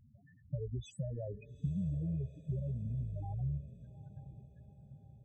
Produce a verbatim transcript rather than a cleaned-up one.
I just felt like,